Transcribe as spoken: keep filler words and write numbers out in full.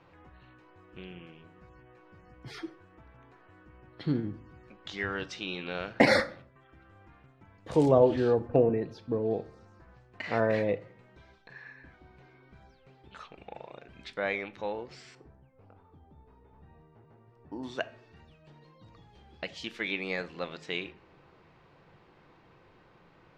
Hmm. Giratina. Pull out your opponents, bro. Alright. Come on. Dragon Pulse. Le I keep forgetting he has Levitate.